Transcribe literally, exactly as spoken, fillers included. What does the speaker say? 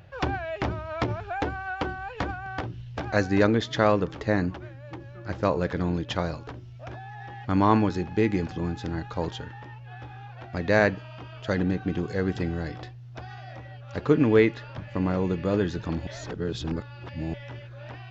As the youngest child of ten, I felt like an only child. My mom was a big influence in our culture. My dad tried to make me do everything right. I couldn't wait for my older brothers to come home.